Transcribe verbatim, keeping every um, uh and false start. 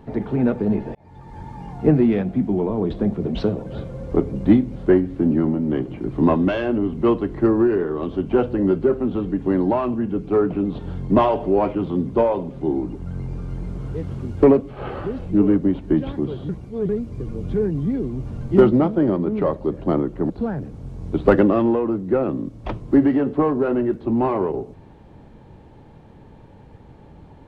to clean up anything. In the end, people will always think for themselves. But deep faith in human nature, from a man who's built a career on suggesting the differences between laundry detergents, mouthwashes, and dog food. Philip, you leave me speechless. There's nothing on the chocolate planet. planet. It's like an unloaded gun. We begin programming it tomorrow.